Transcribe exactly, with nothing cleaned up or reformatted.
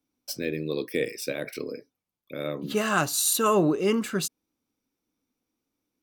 Fascinating little case, actually. Um, yeah, so interesting.